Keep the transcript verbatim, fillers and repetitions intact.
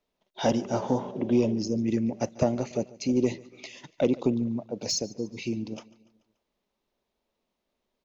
Hari aho rwiyemezamirimo atanga fagitire ariko nyuma agasabwa guhindura